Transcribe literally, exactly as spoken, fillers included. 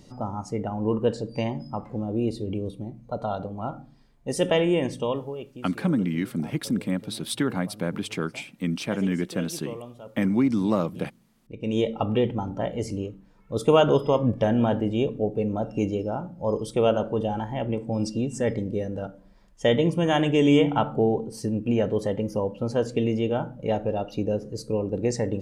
कहाँ से डाउनलोड कर सकते हैं आपको मैं अभी इस वीडियोस में बता दूंगा। इससे पहले ये इंस्टॉल हो I'm coming to you from the Hickson campus of Stewart Heights Baptist Church in Chattanooga, Tennessee, and we'd love to. लेकिन ये अपडेट मांगता है इसलिए। उसके बाद दोस्तों आप डन मार दीजिए, ओपन मत कीजिएगा और उसके बाद आपको जाना है अपने फ़ोन्स की सेटिंग के अंदर। सेटिंग्स में जाने के लिए आपको सिंपली या तो सेटिंग्स का ऑप्शन सर्च कर लीजिएगा या फिर आप सीधा स्क्रॉल करके सेटिंग्स